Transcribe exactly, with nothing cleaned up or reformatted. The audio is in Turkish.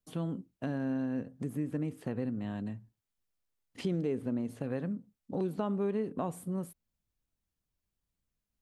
animasyon e, dizi izlemeyi severim yani. Film de izlemeyi severim. O yüzden böyle aslında